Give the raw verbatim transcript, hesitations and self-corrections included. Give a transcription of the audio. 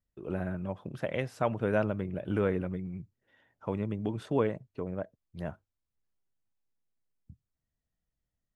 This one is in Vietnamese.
tự là nó cũng sẽ sau một thời gian là mình lại lười, là mình hầu như mình buông xuôi ấy, kiểu như vậy nhỉ.